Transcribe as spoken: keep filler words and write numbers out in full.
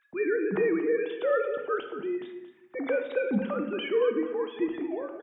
Later in the day, we made a start at the first of these and got seven tons ashore before ceasing work.